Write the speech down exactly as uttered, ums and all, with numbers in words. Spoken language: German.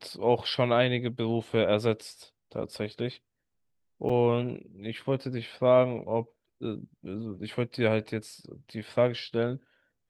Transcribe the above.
auch schon einige Berufe ersetzt, tatsächlich. Und ich wollte dich fragen, ob, äh, also ich wollte dir halt jetzt die Frage stellen,